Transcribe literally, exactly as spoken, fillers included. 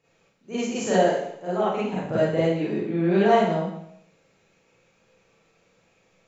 this is a a lot of thing happen then you you realise you know